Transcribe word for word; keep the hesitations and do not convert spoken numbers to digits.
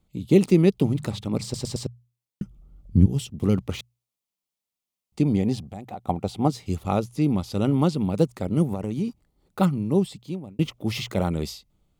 ییٚلہ تہ مےٚ تُہنٛدۍ کسٹمر سٔروس مےٚ اوس بلڈ پریشر تہٕ میٲنس بینک اکاونٹس منٛز حفاظتی مسلن منٛز مدد کرنہٕ ورٲیی کانٛہہ نوٚو سکیٖم وننٕچ کوشش کران ٲسۍ۔